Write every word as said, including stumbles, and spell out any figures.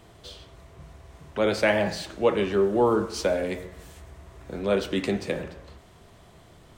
Let us ask, what does your word say? And let us be content.